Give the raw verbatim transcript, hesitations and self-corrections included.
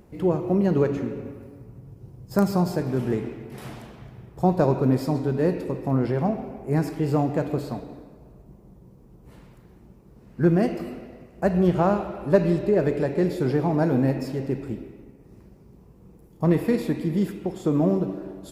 Et toi, combien dois-tu? cinq cents sacs de blé. Prends ta reconnaissance de dette, reprends le gérant, et inscris-en quatre cents. Le maître admira l'habileté avec laquelle ce gérant malhonnête s'y était pris. En effet, ceux qui vivent pour ce monde